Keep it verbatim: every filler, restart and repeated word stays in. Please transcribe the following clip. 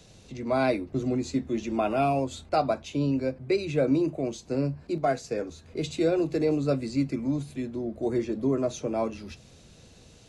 de maio, nos municípios de Manaus, Tabatinga, Benjamin Constant e Barcelos. Este ano teremos a visita ilustre do Corregedor Nacional de Justiça.